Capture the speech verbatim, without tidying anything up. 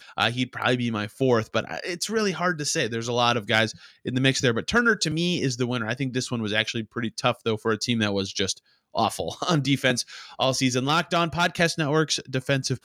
Uh, he'd probably be my fourth, but it's really hard to say. There's a lot of guys in the mix there, but Turner to me is the winner. I think this one was actually pretty tough, though, for a team that was just awful on defense all season. Locked On Podcast Network's defensive